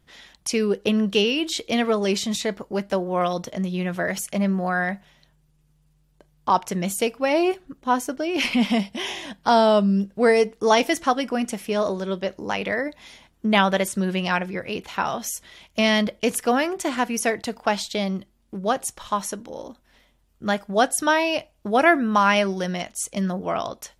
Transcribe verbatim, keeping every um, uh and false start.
to engage in a relationship with the world and the universe in a more optimistic way, possibly, um, where it, life is probably going to feel a little bit lighter now that it's moving out of your eighth house. And it's going to have you start to question what's possible. Like, what's my, what are my limits in the world?